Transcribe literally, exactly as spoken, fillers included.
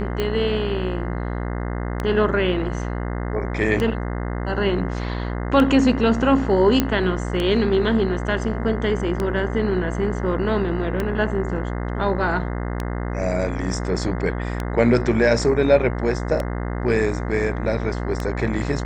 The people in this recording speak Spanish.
de, de los rehenes. ¿Por qué? De los rehenes. Porque soy claustrofóbica, no sé, no me imagino estar cincuenta y seis horas en un ascensor, no, me muero en el ascensor, ahogada. Ah, listo, súper. Cuando tú leas sobre la respuesta, puedes ver la respuesta que eliges